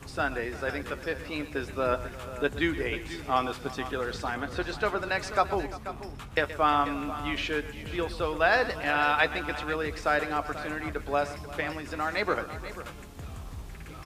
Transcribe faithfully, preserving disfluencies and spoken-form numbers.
Sundays. I think the fifteenth is the the due date on this particular assignment. So just over the next couple weeks, if um, you should feel so led, uh, I think it's a really exciting opportunity to bless families in our neighborhood.